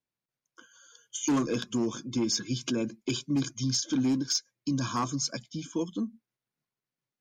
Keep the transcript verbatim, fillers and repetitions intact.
Zullen er door deze richtlijn echt meer dienstverleners in de havens actief worden?